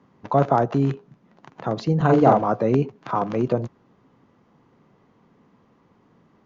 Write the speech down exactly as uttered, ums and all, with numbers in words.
唔該快啲，頭先喺油麻地咸美頓